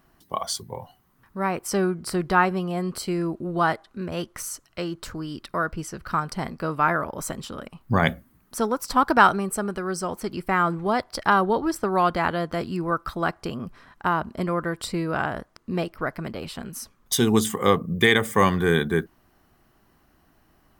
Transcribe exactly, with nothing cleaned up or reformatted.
possible. Right. So so diving into what makes a tweet or a piece of content go viral, essentially. Right. So let's talk about, I mean, some of the results that you found. What uh, what was the raw data that you were collecting uh, in order to uh, make recommendations? So it was uh, data from the, the